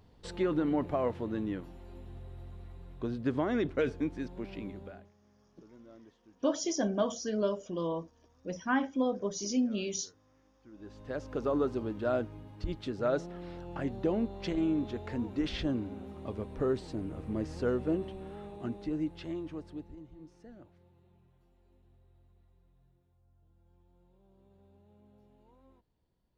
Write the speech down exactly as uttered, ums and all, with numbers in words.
skilled and more powerful than you, because the Divinely Presence is pushing you back. So then they understood. Buses are mostly low floor, with high floor buses in use. Through this test, because Allah teaches us, I don't change a condition of a person, of my servant, until he change what's within himself.